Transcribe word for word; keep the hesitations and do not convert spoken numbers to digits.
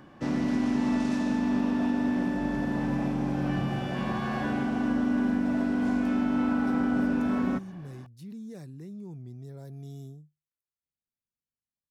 Nàìjíríà lẹ́yìn òmìnira ni